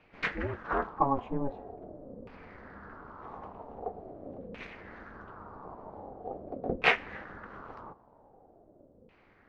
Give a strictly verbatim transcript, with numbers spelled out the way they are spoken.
Получилось.